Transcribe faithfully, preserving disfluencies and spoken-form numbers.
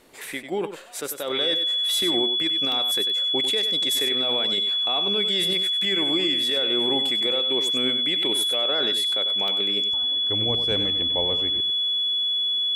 Фигур составляет всего пятнадцать. Участники соревнований, а многие из них впервые взяли в руки городошную биту, старались как могли. К эмоциям этим положительным.